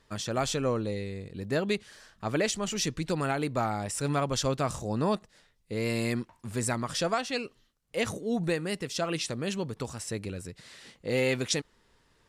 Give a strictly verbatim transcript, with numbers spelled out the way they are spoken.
השאלה שלו לדרבי, אבל יש משהו שפתאום עלה לי ב-עשרים וארבע שעות האחרונות, וזה המחשבה של איך הוא באמת אפשר להשתמש בו בתוך הסגל הזה. וכשאני